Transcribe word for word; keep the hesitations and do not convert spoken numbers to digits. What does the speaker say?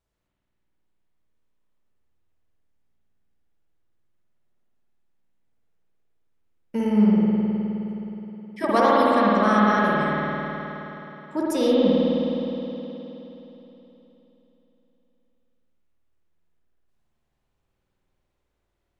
อืมถือว่าเรามีความกล้ามากเลยนะพูดจริง